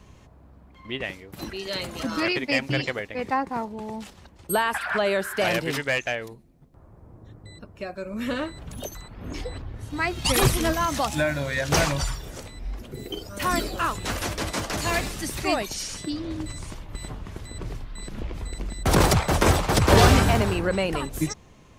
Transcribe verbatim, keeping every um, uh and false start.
B जाएंगे वो B जाएंगे हां फिर कैंप करके बैठेंगे बेटा था वो लास्ट प्लेयर स्टैंडिंग अभी भी बैठा है वो अब क्या करूं मैं स्माइट पे अलार्म बॉट लड़ो यार लड़ो turret out turret destroyed one enemy remaining